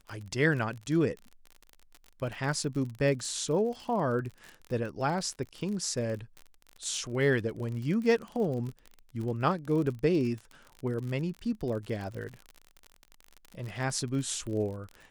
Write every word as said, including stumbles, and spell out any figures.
I dare not do it." But Hassebu begged so hard that at last the king said, "Swear that when you get home you will not go to bathe where many people are gathered." And Hassebu swore,